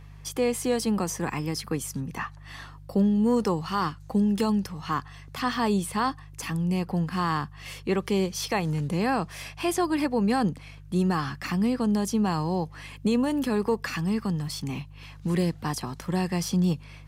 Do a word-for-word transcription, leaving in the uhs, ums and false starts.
시대에 쓰여진 것으로 알려지고 있습니다. 공무도하, 공경도하, 타하이사, 장래공하 이렇게 시가 있는데요. 해석을 해보면 님아 강을 건너지 마오. 님은 결국 강을 건너시네. 물에 빠져 돌아가시니